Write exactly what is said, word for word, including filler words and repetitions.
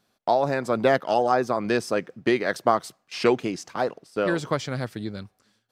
all hands on deck, all eyes on this like big Xbox showcase title. So here's a question I have for you then.